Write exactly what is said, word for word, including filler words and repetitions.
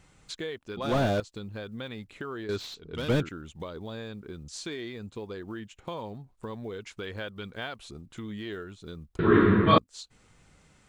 escaped at last and had many curious adventures by land and sea until they reached home, from which they had been absent two years and three months.